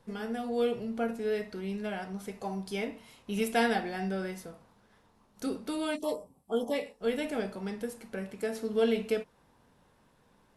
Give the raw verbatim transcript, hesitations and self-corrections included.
Semana hubo un partido de Turín, la verdad, no sé con quién, y sí estaban hablando de eso. Tú, tú ahorita, ahorita, ahorita que me comentas que practicas fútbol, ¿en qué?